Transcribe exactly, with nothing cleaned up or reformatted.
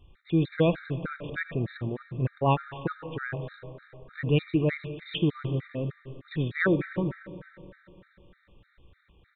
She was dressed as expecting someone in a black silk dress. A dainty lace cushion on her head. She was very beautiful.